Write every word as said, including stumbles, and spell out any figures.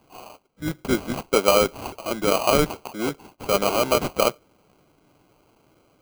übte sich bereits an der Altstadt, seiner Heimatstadt,